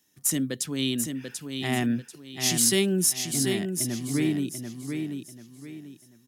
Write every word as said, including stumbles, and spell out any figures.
It's in between. It's in between. Um, she sings. She sings in a really, in a really, in a really.